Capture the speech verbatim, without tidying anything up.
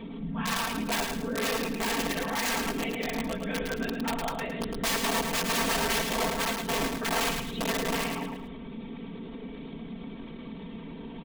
Wow, you guys really turned it around and make it look good. I love it. I'm so proud of you.